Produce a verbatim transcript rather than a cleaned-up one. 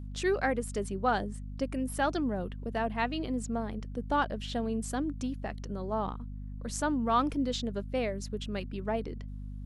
True artist as he was, Dickens seldom wrote without having in his mind the thought of showing some defect in the law, or some wrong condition of affairs which might be righted.